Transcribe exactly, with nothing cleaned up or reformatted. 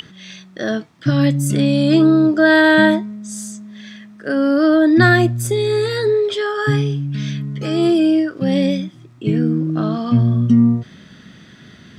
The parting glass, good night and joy be with you all.